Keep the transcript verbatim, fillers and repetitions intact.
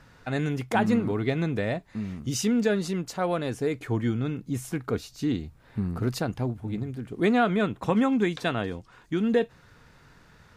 안 했는지까지는 음. 모르겠는데 음. 이심 전심 차원에서의 교류는 있을 것이지 음. 그렇지 않다고 보기는 힘들죠. 왜냐하면 거명돼 있잖아요. 윤 대